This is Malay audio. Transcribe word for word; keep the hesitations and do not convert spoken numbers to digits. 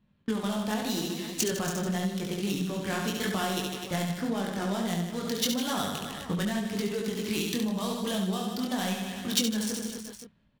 Malam tadi selepas memenangi kategori infografik terbaik dan kewartawanan foto cemerlang. Pemenang kedua-dua kategori itu membawa pulang wang tunai berjumlah